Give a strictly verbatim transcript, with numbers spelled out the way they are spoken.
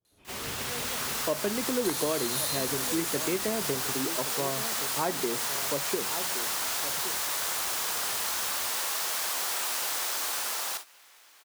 Perpendicular recording has increased the data density of a hard disk for sure.